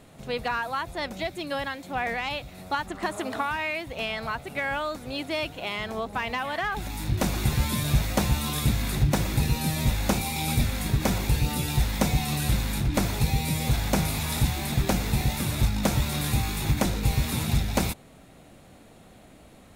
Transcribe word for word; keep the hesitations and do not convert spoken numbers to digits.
We've got lots of drifting going on to our right, lots of custom cars, and lots of girls, music, and we'll find out what else.